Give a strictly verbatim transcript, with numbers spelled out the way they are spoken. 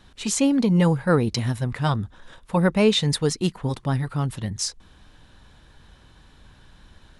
She seemed in no hurry to have them come, for her patience was equalled by her confidence.